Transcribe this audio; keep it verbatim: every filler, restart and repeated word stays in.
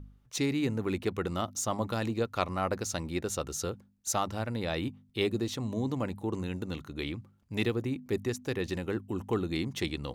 ചെരി എന്ന് വിളിക്കപ്പെടുന്ന സമകാലിക കർണാടക സംഗീത സദസ്സ് സാധാരണയായി ഏകദേശം മൂന്ന് മണിക്കൂർ നീണ്ടുനിൽക്കുകയും നിരവധി വ്യത്യസ്ത രചനകൾ ഉൾക്കൊള്ളുകയും ചെയ്യുന്നു.